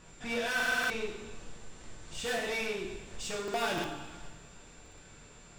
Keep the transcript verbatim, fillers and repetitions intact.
في آخر شهر شوال